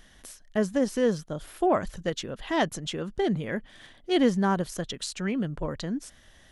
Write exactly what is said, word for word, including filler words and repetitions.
As this is the fourth that you have had since you have been here, it is not of such extreme importance.